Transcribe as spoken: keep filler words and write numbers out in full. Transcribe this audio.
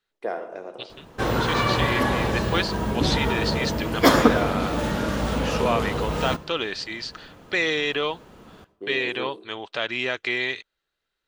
Claro, es verdad. Ujú. Sí, sí, sí. Y después, vos sí le decís de una manera suave y con tacto, le decís, pero, pero me gustaría que